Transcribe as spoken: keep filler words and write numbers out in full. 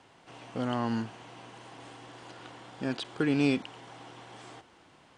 But um, yeah, it's pretty neat.